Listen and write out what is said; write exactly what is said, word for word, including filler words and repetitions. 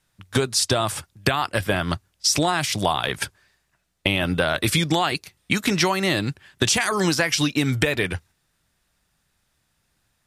goodstuff.fm slash live. And uh, if you'd like, you can join in. The chat room is actually embedded